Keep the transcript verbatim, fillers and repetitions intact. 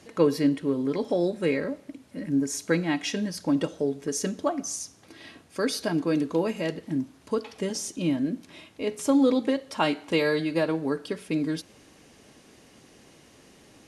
It goes into a little hole there, and the spring action is going to hold this in place. First, I'm going to go ahead and put this in. It's a little bit tight there. You got to work your fingers.